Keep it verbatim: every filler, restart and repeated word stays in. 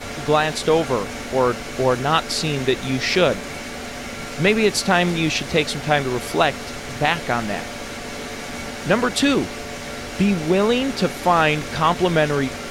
glanced over or or not seen that you should. Maybe it's time you should take some time to reflect back on that. Number two, be willing to find complementary